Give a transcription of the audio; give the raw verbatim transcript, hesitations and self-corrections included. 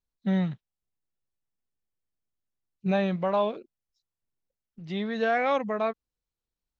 हम्म। नहीं, बड़ा हो- जी भी जाएगा और बड़ा